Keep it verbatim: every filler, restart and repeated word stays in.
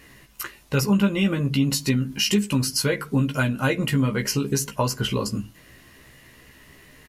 Das Unternehmen dient dem Stiftungszweck und ein Eigentümerwechsel ist ausgeschlossen.